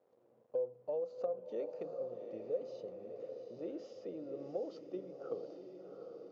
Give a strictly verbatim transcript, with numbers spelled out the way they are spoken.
Of all subjects of discussion, this is the most difficult.